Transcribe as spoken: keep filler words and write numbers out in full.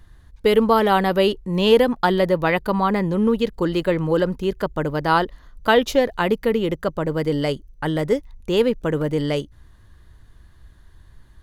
பெரும்பாலானவை நேரம் அல்லது வழக்கமான நுண்ணுயிர்க்கொல்லிகள் மூலம் தீர்க்கப்படுவதால் கல்ச்சர் அடிக்கடி எடுக்கப்படுவதில்லை அல்லது தேவைப்படுவதில்லை.